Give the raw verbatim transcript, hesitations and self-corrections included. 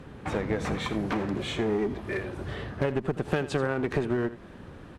So I guess I shouldn't be in the shade. I had to put the fence around it because we were